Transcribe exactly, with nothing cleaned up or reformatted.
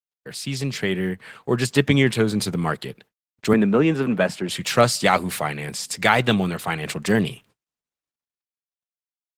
a seasoned trader, or just dipping your toes into the market. Join the millions of investors who trust Yahoo Finance to guide them on their financial journey.